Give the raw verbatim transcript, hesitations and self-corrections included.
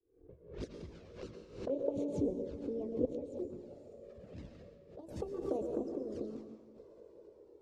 Preposición y aplicación. Esta no puedes confundir.